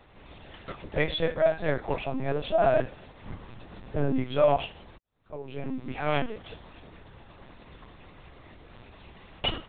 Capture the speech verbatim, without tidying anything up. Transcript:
Paste it right there, of course, on the other side. And the exhaust goes in behind it.